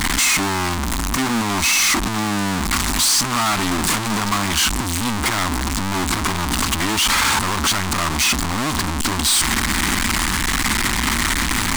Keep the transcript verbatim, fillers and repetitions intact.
temos um cenário ainda mais vincado no campeonato português, agora que já entramos no último terço